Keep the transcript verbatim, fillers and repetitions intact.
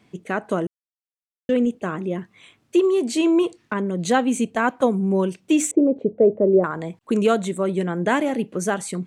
dedicato al in Italia. Timmy e Jimmy hanno già visitato moltissime città italiane, quindi oggi vogliono andare a riposarsi un